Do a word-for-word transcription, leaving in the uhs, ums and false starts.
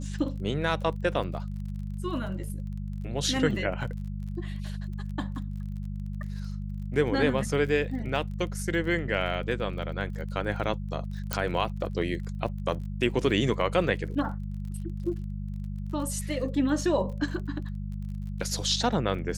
そう。みんな当たってたんだ。そうなんです。面白いな。でもね、まあそれで納得する分が出たんならなんか金払った甲斐もあったという、あったっていうことでいいのか分かんないけど。まあ、そうしておきましょう。そしたらなんです